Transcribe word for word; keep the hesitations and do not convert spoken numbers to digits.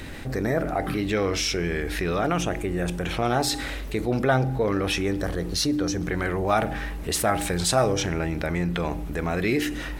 Tener aquellos eh, ciudadanos, aquellas personas que cumplan con los siguientes requisitos. En primer lugar, estar censados en el Ayuntamiento de Madrid,